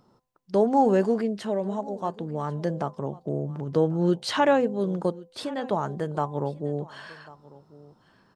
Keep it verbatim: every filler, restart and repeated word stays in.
너무 외국인처럼 하고 너무 가도 뭐 안 된다 외국인처럼 하고 그러고, 뭐 안 된다 너무 그러고, 뭐 차려입은 것 너무 티내도 안 차려입은 된다 것 티내도 그러고, 안 된다 그러고,